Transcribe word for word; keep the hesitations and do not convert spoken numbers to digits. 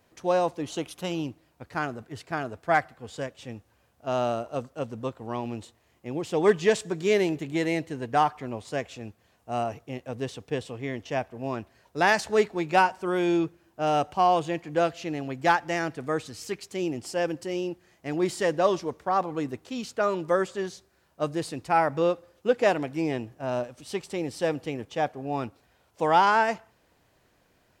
twelve through sixteen are kind of the, is kind of the practical section uh, of, of the book of Romans. And we're, so we're just beginning to get into the doctrinal section uh, in, of this epistle here in chapter one. Last week we got through uh, Paul's introduction and we got down to verses sixteen and seventeen. And we said those were probably the keystone verses of this entire book. Look at them again, uh, sixteen and seventeen of chapter one. For I,